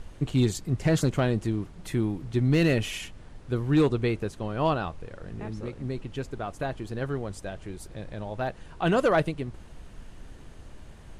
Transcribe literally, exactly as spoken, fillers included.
I think he is intentionally trying to to diminish the real debate that's going on out there, and, and make, make it just about statues and everyone's statues and, and all that. Another, I think, imp-